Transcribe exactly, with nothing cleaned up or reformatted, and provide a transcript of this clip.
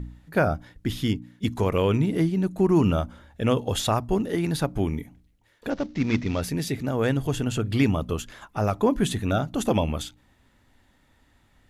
Π.χ. η κορώνη έγινε κουρούνα, ενώ ο σάπον έγινε σαπούνι. Κάτω από τη μύτη μας είναι συχνά ο ένοχος ενός εγκλήματος, αλλά ακόμα πιο συχνά το στόμα μας.